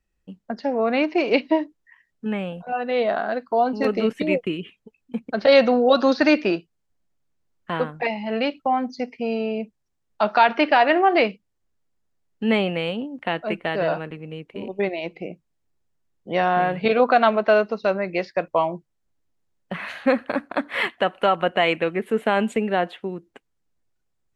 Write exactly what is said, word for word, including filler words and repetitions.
अच्छा वो नहीं थी। नहीं, अरे यार कौन सी वो थी दूसरी फिर। थी। अच्छा ये दू, वो दूसरी थी। तो हाँ। पहली कौन सी थी। अ, कार्तिक आर्यन वाली। नहीं नहीं, कार्तिक अच्छा आर्यन वाली भी नहीं थी। वो भी नहीं थी। यार नहीं। हीरो का नाम बता दो तो शायद मैं गेस कर पाऊं। तब तो आप बता ही दोगे, सुशांत सिंह राजपूत।